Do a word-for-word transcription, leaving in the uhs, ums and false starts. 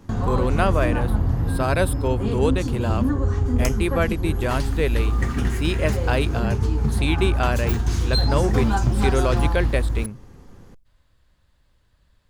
corona virus SARS CoV ਦੋ ਦੇ ਖਿਲਾਫ ਐਂਟੀਬਾਡੀ ਦੀ ਜਾਂਚ ਦੇ ਲਈ C S I R C D R I, Lucknow ਵਿੱਚ ਸੀਰੋਲੋਜੀਕਲ ਟੈਸਟਿੰਗ